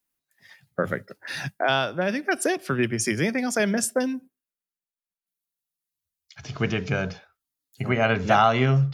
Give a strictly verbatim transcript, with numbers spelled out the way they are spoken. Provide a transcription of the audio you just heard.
Perfect. Uh, I think that's it for V P Cs. Anything else I missed then? I think we did good. I think we added value